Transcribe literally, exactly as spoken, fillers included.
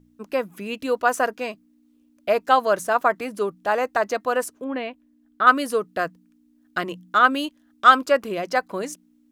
सामकें वीट येवपासारकें! एका वर्साफाटीं जोडटाले ताचेपरस उणें आमी जोडटात, आनी आमी आमच्या ध्येयाच्या खंयच